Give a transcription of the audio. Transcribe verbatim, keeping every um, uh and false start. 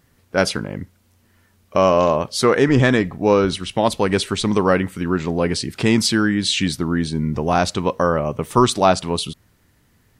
That's her name. Uh, so Amy Hennig was responsible, I guess, for some of the writing for the original Legacy of Kain series. She's the reason the last of, or uh, the first Last of Us was